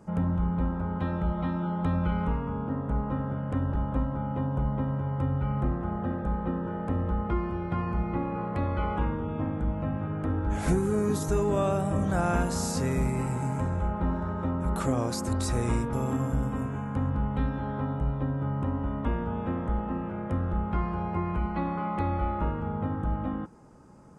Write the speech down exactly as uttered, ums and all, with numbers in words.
Who's the one I see across the table?